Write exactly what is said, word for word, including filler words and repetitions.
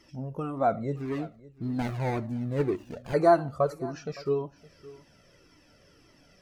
اون کنه و یه جوری نهادینه بشه اگر میخواد فروشش رو